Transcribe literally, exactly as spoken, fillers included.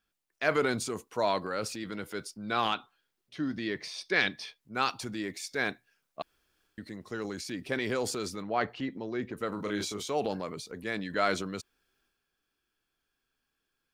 evidence of progress, even if it's not to the extent, not to the extent uh, you can clearly see. Kenny Hill says, then why keep Malik if everybody is so sold on Levis? Again, you guys are missing.